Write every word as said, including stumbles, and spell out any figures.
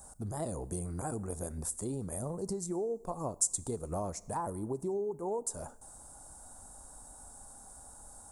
The male being nobler than the female, it is your part to give a large dowry with your daughter.